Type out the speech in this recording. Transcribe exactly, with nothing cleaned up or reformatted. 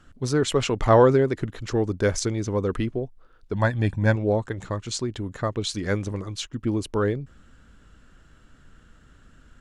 Was there a special power there that could control the destinies of other people, that might make men walk unconsciously to accomplish the ends of an unscrupulous brain?